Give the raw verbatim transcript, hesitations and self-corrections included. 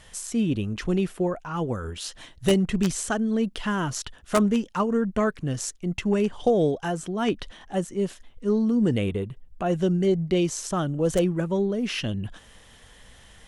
exceeding twenty-four hours, then to be suddenly cast from the outer darkness into a hole as light as if illuminated by the midday sun was a revelation.